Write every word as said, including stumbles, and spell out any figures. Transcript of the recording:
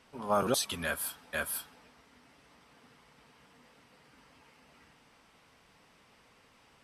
Ɣer usegnaf.